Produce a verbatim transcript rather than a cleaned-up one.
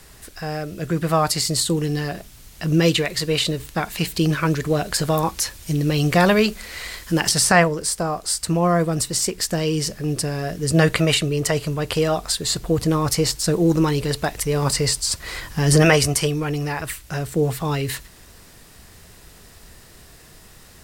um, a group of artists installing a, a major exhibition of about fifteen hundred works of art in the main gallery. And that's a sale that starts tomorrow, runs for six days, and uh, there's no commission being taken by Key Arts. We're supporting artists, so all the money goes back to the artists. Uh, there's an amazing team running that of uh, four or five